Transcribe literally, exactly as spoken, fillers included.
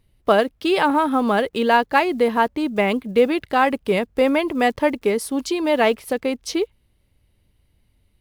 पर की अहाँ हमर इलाक़ाई देहाती बैंक डेबिट कार्ड केँ पेमेंट मेथड के सूचीमे राखि सकैत छी?